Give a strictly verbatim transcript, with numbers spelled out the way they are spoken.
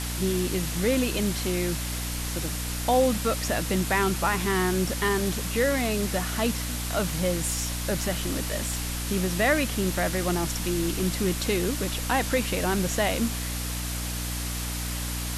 He is really into sort of old books that have been bound by hand, and during the height of his obsession with this, he was very keen for everyone else to be into it too, which I appreciate. I'm the same.